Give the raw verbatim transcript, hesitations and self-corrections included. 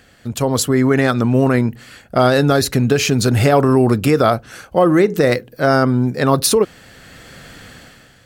And Thomas, we went out in the morning uh, in those conditions and held it all together. I read that um, and I'd sort of